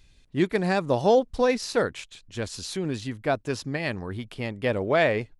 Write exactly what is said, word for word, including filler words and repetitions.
You can have the whole place searched just as soon as you've got this man where he can't get away.